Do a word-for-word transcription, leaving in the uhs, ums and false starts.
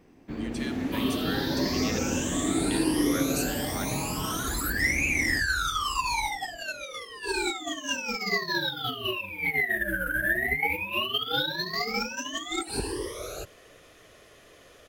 YouTube, thanks for tuning in. If you are listening on